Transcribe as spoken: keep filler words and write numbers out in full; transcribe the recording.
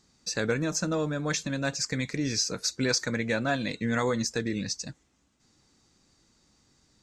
обернется новыми мощными натисками кризиса, всплеском региональной и мировой нестабильности.